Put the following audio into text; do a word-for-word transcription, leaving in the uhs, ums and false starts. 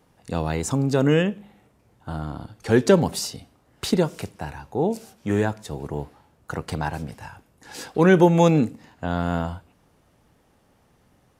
여호와의 성전을 어, 결점 없이 피력했다라고 요약적으로 그렇게 말합니다. 오늘 본문 어,